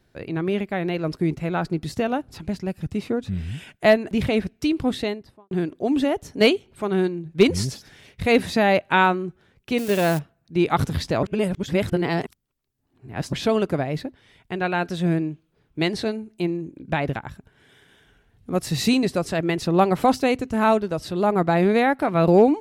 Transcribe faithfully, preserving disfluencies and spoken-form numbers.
In Amerika, in Nederland kun je het helaas niet bestellen. Het zijn best lekkere t-shirts. Mm-hmm. En die geven tien procent van hun omzet, nee, van hun winst, winst. geven zij aan kinderen die achtergesteld beleggers weg dan uh, ja, is persoonlijke wijze. En daar laten ze hun mensen in bijdragen. Wat ze zien is dat zij mensen langer vast weten te houden, dat ze langer bij hun werken. Waarom?